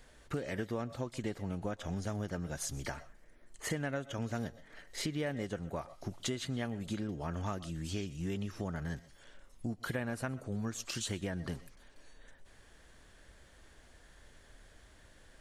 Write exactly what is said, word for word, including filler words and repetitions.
에르도안 터키 대통령과 정상회담을 갖습니다. 세 나라 정상은 시리아 내전과 국제 식량 위기를 완화하기 위해 유엔이 후원하는 우크라이나산 곡물 수출 재개안 등